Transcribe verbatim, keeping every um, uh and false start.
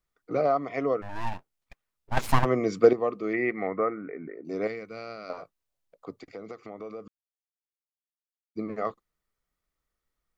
لا يا عم، حلوة القراية. بص أنا بالنسبة لي برضو إيه موضوع ال- ال- القراية ده، كنت كلمتك في الموضوع ده. الدنيا أكتر